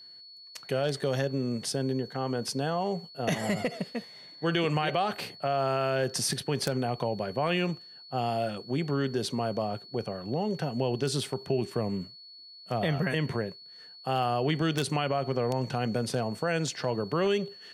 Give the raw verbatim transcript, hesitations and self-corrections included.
Guys, go ahead and send in your comments now. Uh, we're doing Maibock. Uh, it's a six point seven alcohol by volume. Uh, we brewed this Maibock with our long time. Well, this is for pulled from uh, Imprint. Imprint. Uh, we brewed this Maibock with our longtime Ben Salem friends, Trauger Brewing.